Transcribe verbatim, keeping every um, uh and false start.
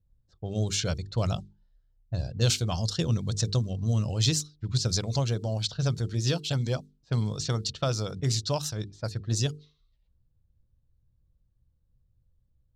au moment où je suis avec toi là. Euh, d'ailleurs, je fais ma rentrée, on est au mois de septembre, au moment où on enregistre. Du coup, ça faisait longtemps que j'avais pas enregistré, ça me fait plaisir, j'aime bien. C'est, mon, c'est ma petite phase exutoire, ça, ça fait plaisir.